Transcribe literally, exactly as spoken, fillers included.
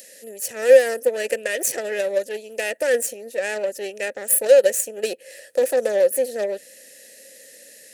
女强人，作为一个男强人，我就应该断情绝爱，我就应该把所有的心力都放到我自己身上。我